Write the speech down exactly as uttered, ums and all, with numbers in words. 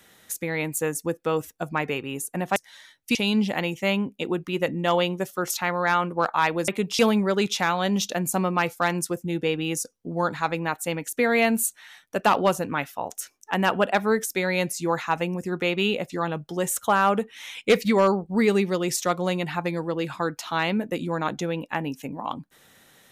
experiences with both of my babies. And if I change anything, it would be that knowing the first time around where I was I could feeling really challenged and some of my friends with new babies weren't having that same experience, that that wasn't my fault. And that whatever experience you're having with your baby, if you're on a bliss cloud, if you are really, really struggling and having a really hard time, that you're not doing anything wrong.